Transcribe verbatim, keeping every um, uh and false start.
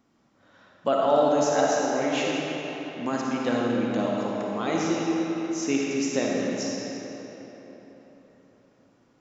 But all this acceleration must be done without compromising safety standards.